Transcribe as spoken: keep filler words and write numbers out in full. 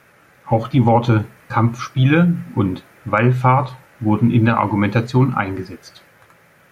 Auch die Worte „Kampfspiele“ und „Wallfahrt“ wurden in der Argumentation eingesetzt.